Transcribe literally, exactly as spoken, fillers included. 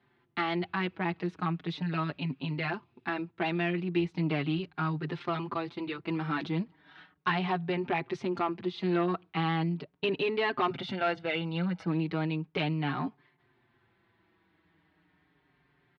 and I practice competition law in India. I'm primarily based in Delhi uh, with a firm called Chandyokin Mahajan. I have been practicing competition law, and in India, competition law is very new. It's only turning ten now.